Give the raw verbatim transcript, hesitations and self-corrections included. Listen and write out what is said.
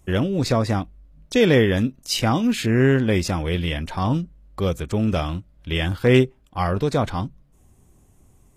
人物肖像，这类人强实类象为脸长，个子中等，脸黑，耳朵较长。